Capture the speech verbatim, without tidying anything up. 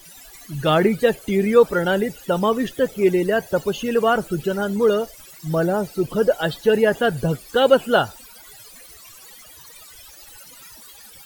गाडीच्या स्टिरिओ प्रणालीत समाविष्ट केलेल्या तपशीलवार सूचनांमुळं मला सुखद आश्चर्याचा धक्का बसला.